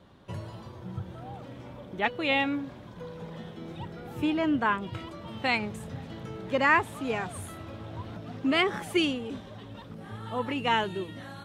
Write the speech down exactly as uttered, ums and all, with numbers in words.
Ďakujem. Vielen Dank. Thanks. Gracias. Merci. Obrigado.